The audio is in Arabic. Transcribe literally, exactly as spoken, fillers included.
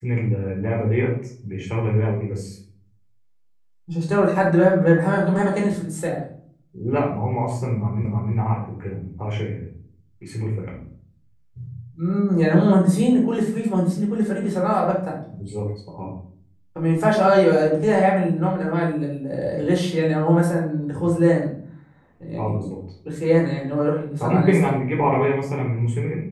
إن اللعبة ديت بيشتغل اللعبة دي بس. مش هيشتغلوا لحد بقى مهما مهما كان السعر. لا، ما هم أصلا عاملين عاملين عقد وكده، ما ينفعش يسيبوا الفرقة. امم يعني هم مهندسين، كل في مهندسين لكل فريق بيصنعوا العربيه بتاعته. بالظبط اه. فما ينفعش اه يبقى كده هيعمل نوع من انواع ال- ال- الغش يعني، او هو مثلا خذلان اه يعني، بالظبط. بالخيانه يعني، هو يروح يصنع فممكن الاسم. يعني نجيب عربية مثلا من موسمين